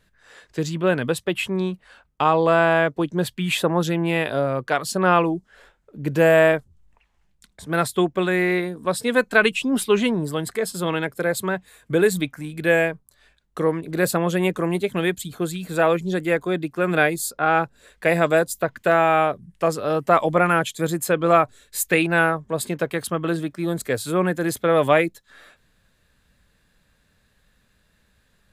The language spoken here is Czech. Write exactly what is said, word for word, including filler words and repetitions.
kteří byli nebezpeční, ale pojďme spíš samozřejmě k Arsenalu, kde jsme nastoupili vlastně ve tradičním složení z loňské sezóny, na které jsme byli zvyklí, kde, krom, kde samozřejmě kromě těch nově příchozích v záložní řadě, jako je Declan Rice a Kai Havertz, tak ta, ta, ta obranná čtveřice byla stejná vlastně tak, jak jsme byli zvyklí loňské sezóny, tedy zprava White,